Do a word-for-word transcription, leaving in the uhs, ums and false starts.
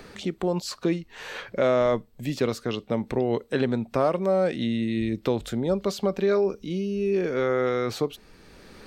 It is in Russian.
японской. Витя расскажет нам про «Элементарно», и «Толцумен» посмотрел, и, собственно,